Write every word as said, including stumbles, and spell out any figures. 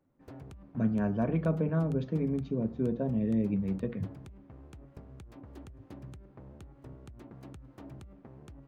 Baina aldarrikapena beste dimentsio batzuetan ere egin daiteke.